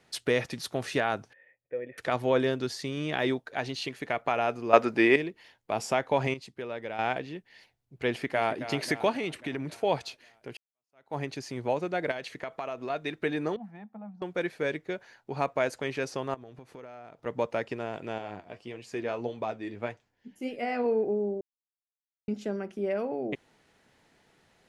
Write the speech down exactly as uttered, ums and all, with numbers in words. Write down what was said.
esperto e desconfiado. Então ele ficava olhando assim, aí o, a gente tinha que ficar parado do lado dele, passar a corrente pela grade, pra ele ficar... E tinha que ser corrente, porque ele é muito forte. Então tinha que passar a corrente assim em volta da grade, ficar parado do lado dele, pra ele não ver pela visão periférica o rapaz com a injeção na mão pra, furar, pra botar aqui, na, na, aqui onde seria a lombar dele, vai. Sim, é o... o... a gente chama aqui é o...